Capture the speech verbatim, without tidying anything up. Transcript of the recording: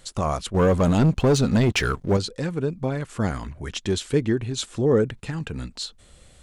thoughts were of an unpleasant nature was evident by a frown which disfigured his florid countenance.